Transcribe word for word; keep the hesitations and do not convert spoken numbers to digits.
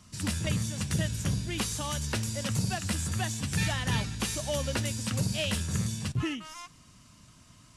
Two patients, pimps, and retards, and a special, special shout out to all the niggas with AIDS. Peace.